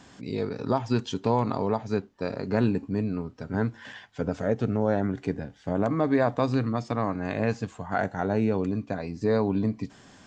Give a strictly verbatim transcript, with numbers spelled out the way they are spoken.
ي- لحظة شيطان أو لحظة جلت منه، تمام، فدفعته إن هو يعمل كده. فلما بيعتذر مثلا، أنا آسف وحقك عليا واللي أنت عايزاه واللي أنت